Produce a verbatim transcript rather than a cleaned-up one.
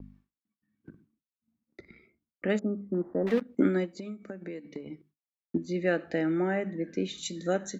Праздничный салют на День Победы. девятое мая две тысячи двадцать